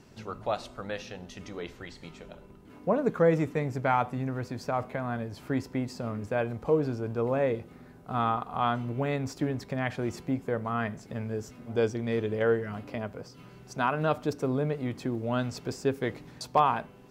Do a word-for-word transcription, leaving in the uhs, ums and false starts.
to request permission to do a free speech event. One of the crazy things about the University of South Carolina's free speech zone is that it imposes a delay uh, on when students can actually speak their minds in this designated area on campus. It's not enough just to limit you to one specific spot.